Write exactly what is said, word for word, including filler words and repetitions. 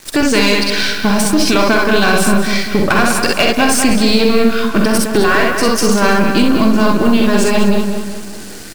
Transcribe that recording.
gesät, du hast nicht locker gelassen, du hast etwas gegeben und das bleibt sozusagen in unserem universellen